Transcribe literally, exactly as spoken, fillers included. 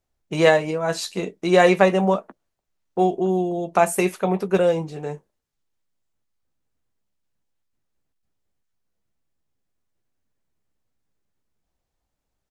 E aí eu acho que. E aí vai demorar. O, o passeio fica muito grande, né?